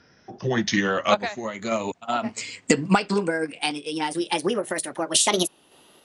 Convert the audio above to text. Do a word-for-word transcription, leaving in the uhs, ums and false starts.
point here uh, okay. before I go. Um, the Mike Bloomberg, and you know, as we as we were first to report, was shutting his